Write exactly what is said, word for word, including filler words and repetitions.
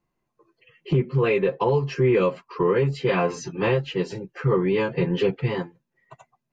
He played all three of Croatia's matches in Korea and Japan.